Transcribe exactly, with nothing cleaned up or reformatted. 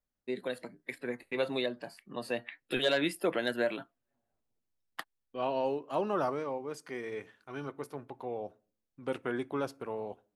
ir con expe- expectativas muy altas. No sé, ¿tú ya la has visto o planeas verla? Au- Aún no la veo, ves que a mí me cuesta un poco ver películas, pero